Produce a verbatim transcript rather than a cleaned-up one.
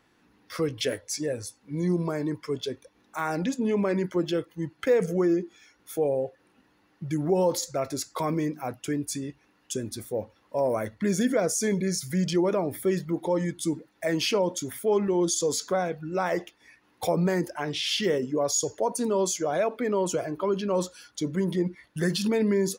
project, yes, new mining project. And this new mining project will pave way for the world that is coming at twenty twenty-four. All right, please, if you are seeing this video, whether on Facebook or YouTube, ensure to follow, subscribe, like, comment, and share. You are supporting us, you are helping us, you are encouraging us to bring in legitimate means